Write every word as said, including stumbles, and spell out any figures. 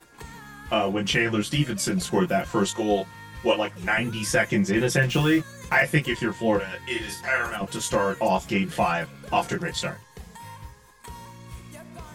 uh, when Chandler Stevenson scored that first goal, what, like ninety seconds in, essentially. I think if you're Florida, it is paramount to start off game five off to a great start.